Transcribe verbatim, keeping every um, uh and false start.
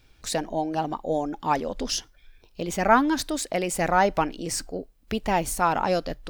ongelma on ajoitus. Eli se rangaistus, eli se raipan isku pitäisi saada ajoitettua